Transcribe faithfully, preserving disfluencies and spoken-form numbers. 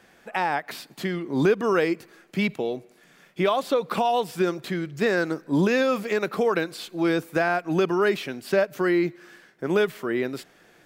Acts to liberate people, he also calls them to then live in accordance with that liberation, set free and live free. And the